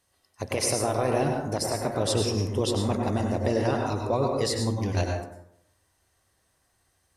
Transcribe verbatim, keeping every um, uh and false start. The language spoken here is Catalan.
Aquesta darrera destaca pel seu sumptuós emmarcament de pedra, el qual és motllurat.